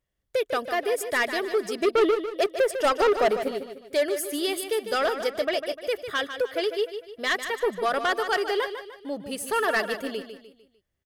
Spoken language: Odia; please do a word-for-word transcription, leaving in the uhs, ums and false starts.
ଏତେ ଟଙ୍କା ଦେଇ ଷ୍ଟାଡିୟମକୁ ଯିବି ବୋଲି ଏତେ ଷ୍ଟ୍ରଗଲ୍ କରିଥିଲି, ତେଣୁ ସିଏସ୍କେ ଦଳ ଯେତେବେଳେ ଏତେ ଫାଲ୍ତୁ ଖେଳିକି ମ୍ୟାଚ୍‌ଟାକୁ ବରବାଦ କରିଦେଲା, ମୁଁ ଭୀଷଣ ରାଗିଥିଲି।